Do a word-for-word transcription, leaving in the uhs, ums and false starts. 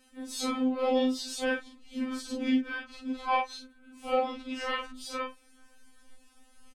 And some will also say that he was to lead them to the house and fall to the earth himself.